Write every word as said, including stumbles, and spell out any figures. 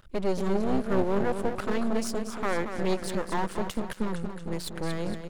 It is only her wonderful kindness of heart makes her offer to come, Miss Gray.